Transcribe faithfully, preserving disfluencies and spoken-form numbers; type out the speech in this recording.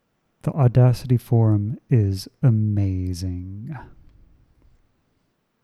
The Audacity forum is amazing.